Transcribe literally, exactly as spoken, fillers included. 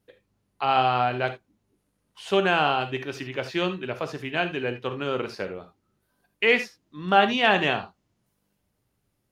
a la zona de clasificación de la fase final del torneo de reserva. Es mañana.